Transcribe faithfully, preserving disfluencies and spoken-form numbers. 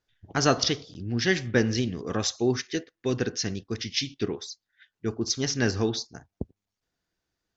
A za třetí, můžeš v benzínu rozpouštět podrcený kočičí trus, dokud směs nezhoustne.